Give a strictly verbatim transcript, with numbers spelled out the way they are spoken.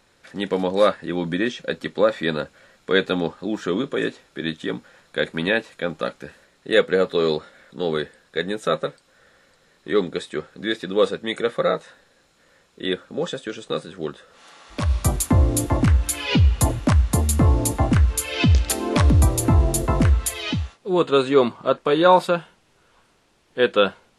не помогла его уберечь от тепла фена, поэтому лучше выпаять перед тем, как менять контакты. Я приготовил новый конденсатор емкостью двести двадцать микрофарад и мощностью шестнадцать вольт. Вот разъем отпаялся. Это